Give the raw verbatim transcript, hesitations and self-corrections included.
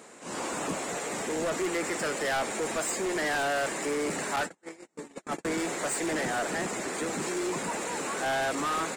तो अभी लेके चलते हैं आपको पश्चिमी नयार के घाट पे। तो यहाँ पे पश्चिमी नयार है जो कि माँ